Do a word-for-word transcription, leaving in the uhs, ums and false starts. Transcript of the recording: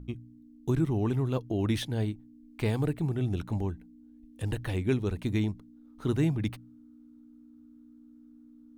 ഒരു റോളിനുള്ള ഓഡിഷനായി ക്യാമറയ്ക്ക് മുന്നിൽ നിൽക്കുമ്പോൾ എന്റെ കൈകൾ വിറയ്ക്കുകയും ഹൃദയമിടിക്ക